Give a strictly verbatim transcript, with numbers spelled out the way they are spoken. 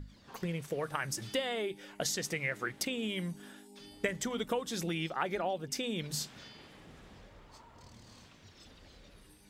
cleaning four times a day, assisting every team. Then two of the coaches leave. I get all the teams.